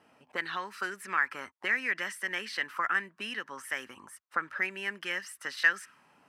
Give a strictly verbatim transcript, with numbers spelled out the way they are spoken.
then Whole Foods Market. They're your destination for unbeatable savings, from premium gifts to shows.